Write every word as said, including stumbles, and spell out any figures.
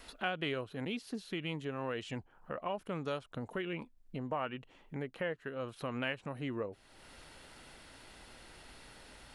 ideals in each succeeding generation are often thus concretely embodied in the character of some national hero.